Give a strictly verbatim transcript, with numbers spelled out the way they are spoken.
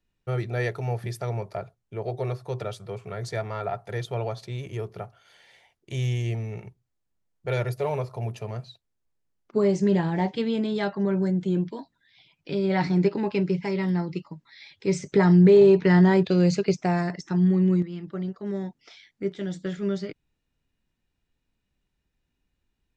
No había, no había como fiesta como tal. Luego conozco otras dos, una que se llama La Tres o algo así y otra. Y, mm, pero de resto no conozco mucho más. Pues mira, ahora que viene ya como el buen tiempo, eh, la gente como que empieza a ir al náutico, que es plan B, plan A y todo eso, que está, está muy, muy bien. Ponen como, de hecho, nosotros fuimos